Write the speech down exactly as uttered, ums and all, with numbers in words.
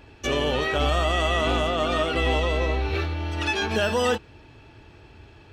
Sokára te vagy